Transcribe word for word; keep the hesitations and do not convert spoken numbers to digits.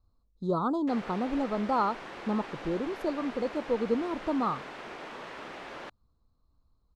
யானை நம் கனவுல வந்தா நமக்கு பெரும் செல்வம் கிடைக்கப் போகுதுன்னு அர்த்தமா?